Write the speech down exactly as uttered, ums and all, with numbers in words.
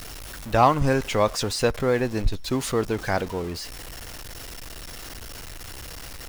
Downhill trucks are separated into two further categories.